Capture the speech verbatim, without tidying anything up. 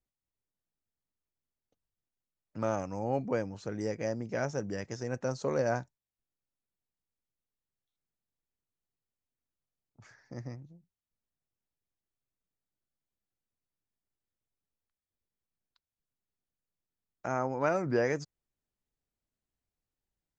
Mano, no podemos salir de acá de mi casa. El viaje que se viene está en soledad. Ah, bueno, el viaje